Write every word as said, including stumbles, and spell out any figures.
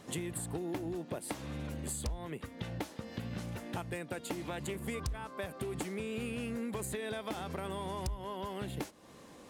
de desculpas e some. A tentativa de ficar perto de mim você leva pra longe.